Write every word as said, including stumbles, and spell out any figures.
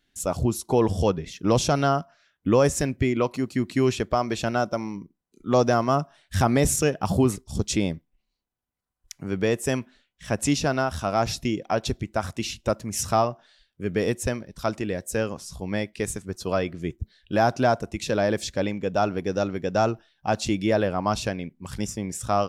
עשרה אחוז כל חודש, לא שנה, לא אס אנד פי, לא קיו קיו קיו, שפעם בשנה אתה לא יודע מה, חמישה עשר אחוז חודשיים. ובעצם חצי שנה חרשתי עד שפיתחתי שיטת מסחר, ובעצם התחלתי לייצר סכומי כסף בצורה עקבית. לאט לאט התיק של האלף שקלים גדל וגדל וגדל, עד שהגיע לרמה שאני מכניס ממסחר